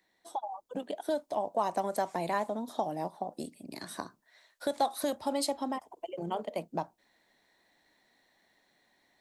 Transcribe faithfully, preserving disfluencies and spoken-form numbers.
ขอทุกอย่างคือต่อกว่าตองจะไปได้ตองต้องขอแล้วขออีกอย่างเงี้ยค่ะคือตองคือพ่อไม่ใช่พ่อแม่ขอไปเลี้ยงนอกแต่เด็กแบบ